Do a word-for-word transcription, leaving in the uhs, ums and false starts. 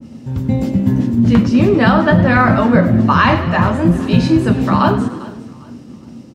Did you know that there are over five thousand species of frogs?